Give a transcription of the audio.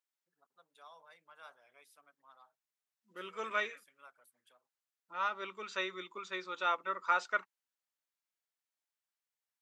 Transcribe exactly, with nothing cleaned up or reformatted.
मतलब जाओ भाई, मजा आ जाएगा इस समय तुम्हारा। बिल्कुल भाई, शिमला कश्मीर चलो। हाँ बिल्कुल सही, बिल्कुल सही सोचा आपने। और खासकर